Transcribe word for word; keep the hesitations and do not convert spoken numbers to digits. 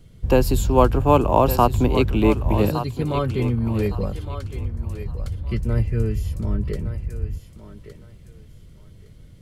तैसिस waterfall और साथ में एक लेक भी है। देखिए माउंटेन व्यू एक बार, कितना ह्यूज माउंटेन।